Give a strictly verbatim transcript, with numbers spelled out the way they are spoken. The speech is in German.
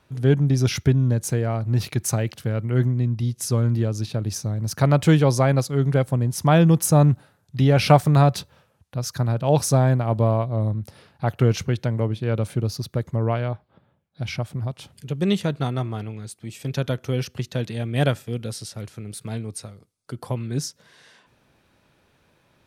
würden diese Spinnennetze ja nicht gezeigt werden. Irgendein Indiz sollen die ja sicherlich sein. Es kann natürlich auch sein, dass irgendwer von den Smile-Nutzern die erschaffen hat. Das kann halt auch sein, aber ähm, aktuell spricht dann, glaube ich, eher dafür, dass das Black Mariah erschaffen hat. Da bin ich halt eine andere Meinung als du. Ich finde halt, aktuell spricht halt eher mehr dafür, dass es halt von einem Smile-Nutzer gekommen ist.